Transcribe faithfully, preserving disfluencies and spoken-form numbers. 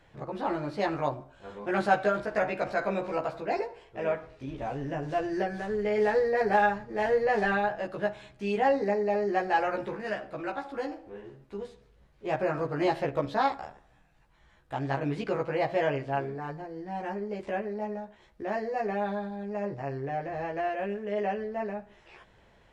Comme ça, on c'est en rond. Maintenant, ça trafique comme ça, comme pour la pastourelle. Alors, tira la la la la la la la la la la, comme ça, tira la la la la. Alors, on tournait comme la pastourelle, tous. Et après, on reprenait à faire comme ça. Quand la musique, on reprenait à faire les la la la la la la la la la la la la la la la la la la la.